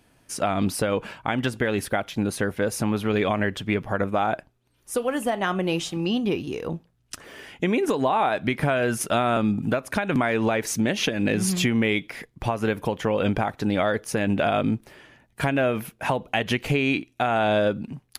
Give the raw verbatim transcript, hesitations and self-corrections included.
Um, so I'm just barely scratching the surface and was really honored to be a part of that. So what does that nomination mean to you? It means a lot because um, that's kind of my life's mission is mm-hmm. to make positive cultural impact in the arts and um, kind of help educate uh,